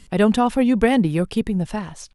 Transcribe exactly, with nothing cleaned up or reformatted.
I don't offer you brandy, you're keeping the fast.